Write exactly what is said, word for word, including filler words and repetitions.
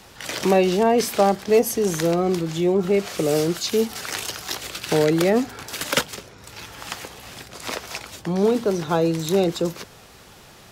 mas já está precisando de um replante. Olha, muitas raízes, gente. Eu